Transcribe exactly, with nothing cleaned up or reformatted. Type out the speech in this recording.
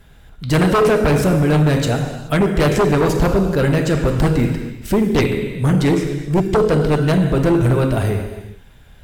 जनतेचा पैसा मिळवण्याच्या आणि त्याचे व्यवस्थापन करण्याच्या पद्धतीत फिनटेक म्हणजेच वित्त तंत्रज्ञान बदल घडवत आहे.